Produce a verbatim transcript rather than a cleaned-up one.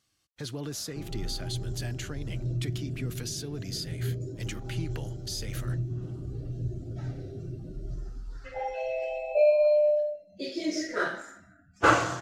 as well as safety assessments and training to keep your facility safe and your people safer. İkinci kat.